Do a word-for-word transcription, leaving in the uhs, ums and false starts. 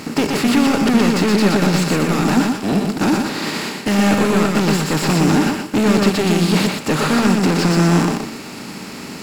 Det, för jag, du vet ju att jag älskar att bada. Ja. Eh, och jag älskar sommar. Jag tycker det är jätteskönt liksom,